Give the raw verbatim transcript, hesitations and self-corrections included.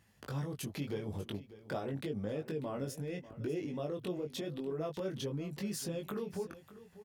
ઘરો ચૂકી ગયું હતું કારણ કે મેં તે માણસને બે ઇમારતો વચ્ચે દોરડા પર જમીનથી સેંકડો ફૂટ